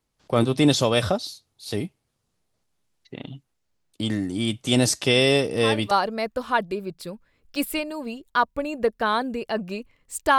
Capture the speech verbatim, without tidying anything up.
Cuando tú tienes ovejas, sí, Sí. y, y tienes que हर evitar. ਵਾਰ ਮੈਂ ਤੁਹਾਡੇ ਵਿੱਚੋਂ ਕਿਸੇ ਨੂੰ ਵੀ ਆਪਣੀ ਦੁਕਾਨ ਦੇ ਅੱਗੇ ਸਟਾਲ